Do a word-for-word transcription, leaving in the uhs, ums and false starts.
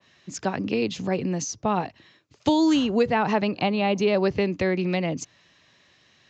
got engaged right in this spot, fully without having any idea within thirty minutes.